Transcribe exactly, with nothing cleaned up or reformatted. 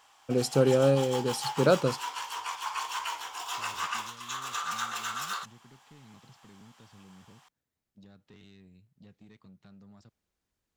la historia de, de estos piratas. Claro, igual es muy buena. Yo creo que en otras preguntas a lo mejor ya te, ya te iré contando más